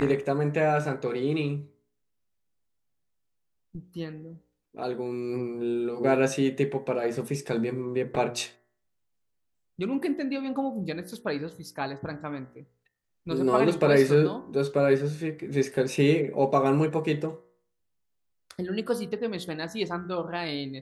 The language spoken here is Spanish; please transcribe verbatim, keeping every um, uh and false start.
directamente a Santorini, Entiendo. algún lugar así tipo paraíso fiscal bien, bien parche. Yo nunca he entendido bien cómo funcionan estos paraísos fiscales, francamente. No se No, pagan los impuestos, paraísos, ¿no? los paraísos fiscales, sí, o pagan muy poquito. El único sitio que me suena así es Andorra en